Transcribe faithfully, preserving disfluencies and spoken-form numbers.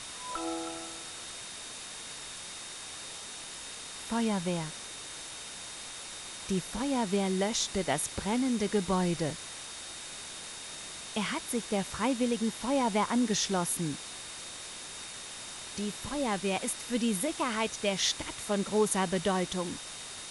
Feuerwehr. Die Feuerwehr löschte das brennende Gebäude. Er hat sich der Freiwilligen Feuerwehr angeschlossen. Die Feuerwehr ist für die Sicherheit der Stadt von großer Bedeutung.